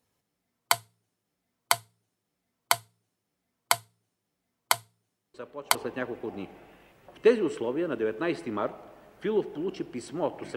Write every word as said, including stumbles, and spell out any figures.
Започва след няколко дни. В тези условия на деветнайсети март Филов получи писмо от